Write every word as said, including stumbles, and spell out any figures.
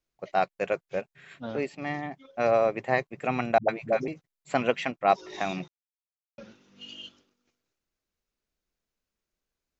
को ताक पे रखकर, तो हाँ। इसमें अ, विधायक विक्रम मंडावी का भी संरक्षण प्राप्त है उनको।